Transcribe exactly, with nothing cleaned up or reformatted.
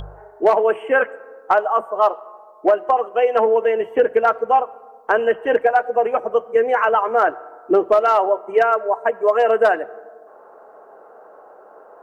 وهو الشرك الأصغر. والفرق بينه وبين الشرك الأكبر أن الشرك الأكبر يحبط جميع الأعمال من صلاة وصيام وحج وغير ذلك،